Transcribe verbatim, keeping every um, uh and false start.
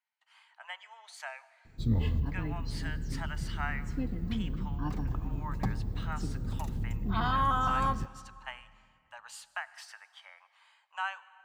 And then you also go on to tell us how people, mourners, pass the coffin in thousands to pay their respects to the king. Now,